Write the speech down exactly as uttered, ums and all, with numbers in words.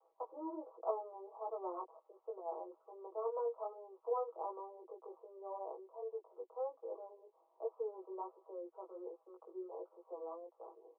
A few weeks only had elapsed since the marriage when Madame Montgomery informed Emily that the Signora intended to return to Italy as soon as the necessary preparation could be made for so long a journey.